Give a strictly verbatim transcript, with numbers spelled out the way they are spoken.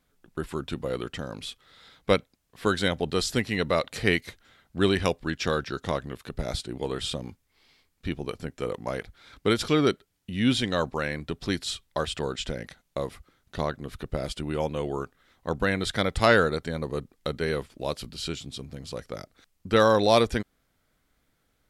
referred to by other terms. But, for example, does thinking about cake really help recharge your cognitive capacity? Well, there's some people that think that it might. But it's clear that using our brain depletes our storage tank of cognitive capacity. We all know we're, our brain is kind of tired at the end of a, a day of lots of decisions and things like that. There are a lot of things